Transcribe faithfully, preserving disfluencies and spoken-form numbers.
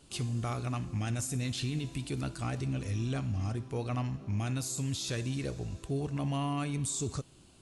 ഖ്യമുണ്ടാകണം. മനസ്സിനെ ക്ഷീണിപ്പിക്കുന്ന കാര്യങ്ങൾ എല്ലാം മാറിപ്പോകണം. മനസ്സും ശരീരവും പൂർണ്ണമായും സുഖ